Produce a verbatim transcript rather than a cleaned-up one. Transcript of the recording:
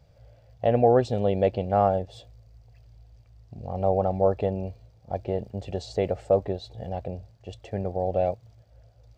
and more recently making knives. I know when I'm working, I get into this state of focus and I can just tune the world out.